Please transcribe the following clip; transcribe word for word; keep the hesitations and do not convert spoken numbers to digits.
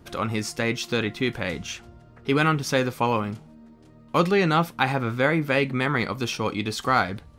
on his Stage thirty-two page. He went on to say the following: "Oddly enough, I have a very vague memory of the short you describe.